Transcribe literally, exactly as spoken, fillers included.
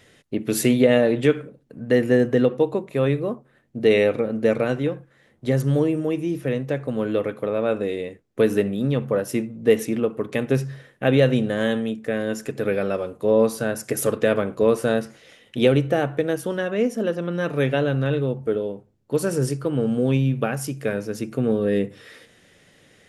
Y pues sí, ya, yo, de, de- de lo poco que oigo de, ra- de radio, ya es muy, muy diferente a como lo recordaba de, pues de niño, por así decirlo, porque antes había dinámicas, que te regalaban cosas, que sorteaban cosas, y ahorita apenas una vez a la semana regalan algo, pero cosas así como muy básicas, así como de